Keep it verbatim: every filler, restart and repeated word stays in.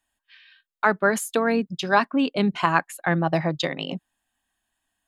Our birth story directly impacts our motherhood journey.